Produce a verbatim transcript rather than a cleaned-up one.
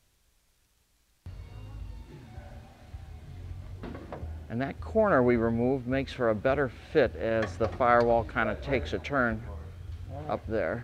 And that corner we removed makes for a better fit as the firewall kind of takes a turn up there.